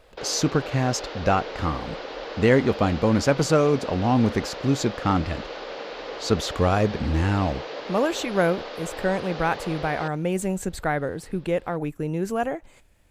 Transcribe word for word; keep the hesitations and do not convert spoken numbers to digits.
supercast dot com. There you'll find bonus episodes along with exclusive content. Subscribe now. Mueller, She Wrote is currently brought to you by our amazing subscribers who get our weekly newsletter